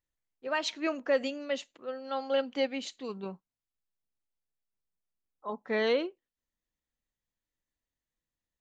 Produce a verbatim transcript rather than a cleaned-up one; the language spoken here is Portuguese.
Eu acho que vi um bocadinho, mas p- não me lembro de ter visto tudo. Ok.